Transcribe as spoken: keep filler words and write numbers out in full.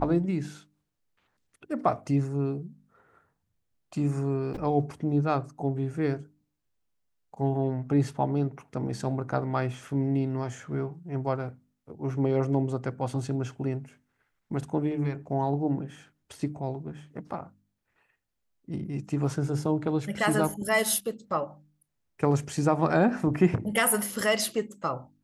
Além disso, epá, tive, tive a oportunidade de conviver com, principalmente, porque também isso é um mercado mais feminino, acho eu, embora os maiores nomes até possam ser masculinos, mas de conviver com algumas psicólogas, epá, e, e tive a sensação que elas Na Casa de precisavam, Ferreiros, Espeto de Pau. que elas precisavam, hã? O quê? Em Casa de Ferreiros, Espeto de Pau.